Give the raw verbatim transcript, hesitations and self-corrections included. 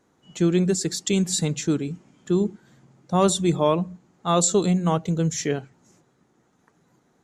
During the sixteenth century to Thoresby Hall, also in Nottinghamshire.